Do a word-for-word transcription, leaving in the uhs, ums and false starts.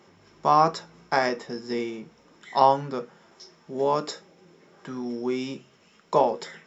But at the end, what do we got?